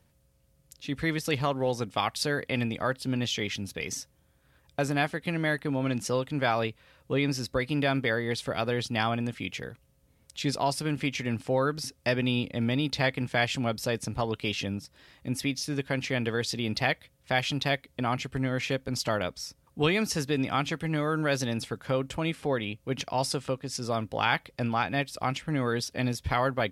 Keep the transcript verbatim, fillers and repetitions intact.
She previously held roles at Voxer and in the arts administration space. As an African-American woman in Silicon Valley, Williams is breaking down barriers for others now and in the future. She has also been featured in Forbes, Ebony, and many tech and fashion websites and publications, and speaks to the country on diversity in tech, fashion tech, and entrepreneurship and startups. Williams has been the entrepreneur in residence for Code twenty forty, which also focuses on Black and Latinx entrepreneurs and is powered by